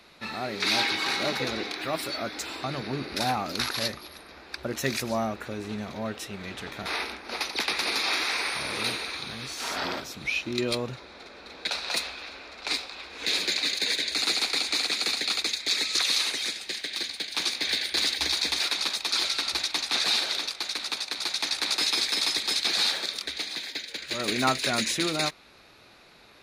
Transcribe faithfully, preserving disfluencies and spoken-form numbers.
Not even notice it. Okay, but it drops a ton of loot. Wow, okay. But it takes a while because, you know, our teammates are kind of... Alright, nice. I got some shield. Alright, we knocked down two of them.